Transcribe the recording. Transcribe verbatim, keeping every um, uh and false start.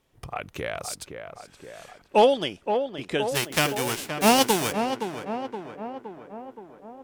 Podcast. Podcast. Podcast. Only, only because only, they come only, to us all the way, all the way, all the way, all the way, all the way.